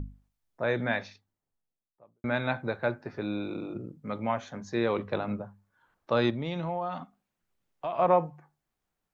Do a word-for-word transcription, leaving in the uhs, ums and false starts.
طيب ماشي. طب بما انك دخلت في المجموعة الشمسية والكلام ده، طيب مين هو اقرب